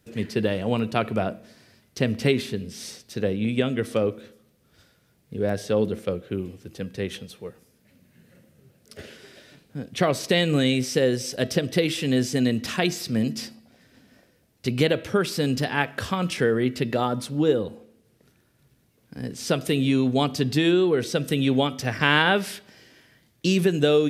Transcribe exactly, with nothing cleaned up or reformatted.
Me today. I want to talk about temptations today. You younger folk, you ask the older folk who the temptations were. Charles Stanley says, a temptation is an enticement to get a person to act contrary to God's will. It's something you want to do or something you want to have, even though